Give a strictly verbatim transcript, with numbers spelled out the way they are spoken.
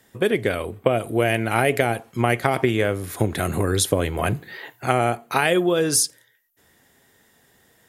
a bit ago, but when I got my copy of Hometown Horrors Volume one, uh, I was